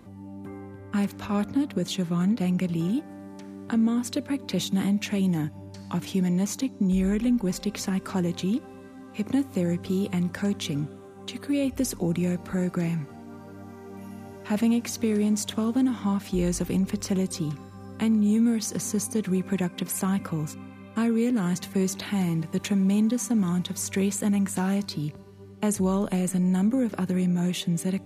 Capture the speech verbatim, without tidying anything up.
I've partnered with Siobhan Dengali, a master practitioner and trainer of humanistic neuro-linguistic psychology, hypnotherapy and coaching to create this audio program. Having experienced twelve and a half years of infertility and numerous assisted reproductive cycles, I realized firsthand the tremendous amount of stress and anxiety, as well as a number of other emotions that